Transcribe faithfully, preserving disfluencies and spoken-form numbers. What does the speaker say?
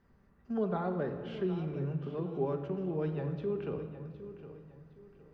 穆达伟是一名德国中国研究者。